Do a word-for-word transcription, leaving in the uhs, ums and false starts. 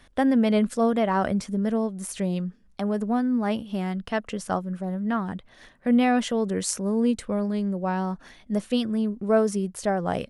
Then the midden floated out into the middle of the stream, and with one light hand kept herself in front of Nod, her narrow shoulders slowly twirling the while in the faintly rosied starlight.